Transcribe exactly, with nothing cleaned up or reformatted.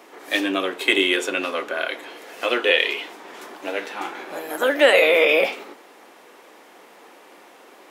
And another kitty is in another bag. Another day. Another time. Another day.